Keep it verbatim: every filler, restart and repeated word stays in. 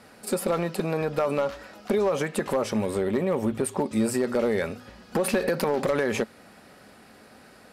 сравнительно недавно, приложите к вашему заявлению выписку из е гэ эр эн. После этого управляющая